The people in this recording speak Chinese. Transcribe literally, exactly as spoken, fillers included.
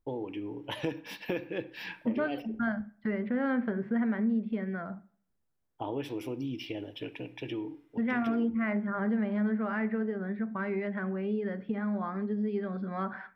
哦，我就我就周杰爱听伦，对，周杰伦粉丝还蛮逆天的，啊。为什么说逆天呢？这这这就我这这就战斗力太强了，就每天都说，哎，周杰伦是华语乐坛唯一的天王，就是一种什么